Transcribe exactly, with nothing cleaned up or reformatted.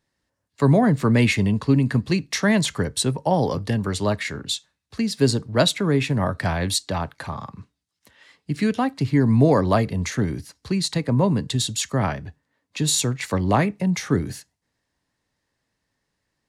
For more information, including complete transcripts of all of Denver's lectures, please visit restoration archives dot com. If you would like to hear more Light and Truth, please take a moment to subscribe. Just search for Light and Truth